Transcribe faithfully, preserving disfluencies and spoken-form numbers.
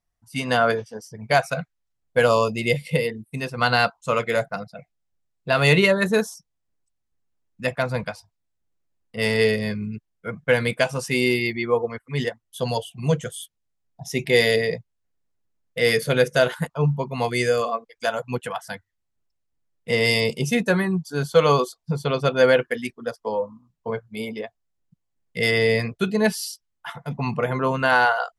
cocina, a veces en casa, pero diría que el fin de semana solo quiero descansar. La mayoría de veces descanso en casa. Eh, pero en mi caso sí vivo con mi familia. Somos muchos. Así que eh, suele estar un poco movido, aunque claro, es mucho más sangre. Eh, y sí, también su- suelo, suelo ser de ver películas con, con mi familia. Eh, ¿tú tienes como por ejemplo una